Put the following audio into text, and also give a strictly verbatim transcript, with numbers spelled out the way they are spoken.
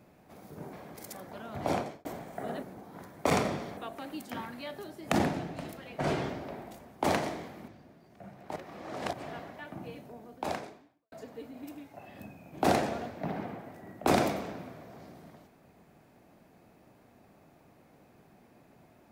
उधर पापा की चलान गया तो उसे बहुत